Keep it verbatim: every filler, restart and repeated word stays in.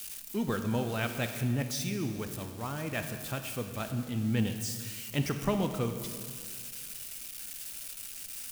Uber, the mobile app that connects you with a ride at the touch of a button in minutes. Enter promo code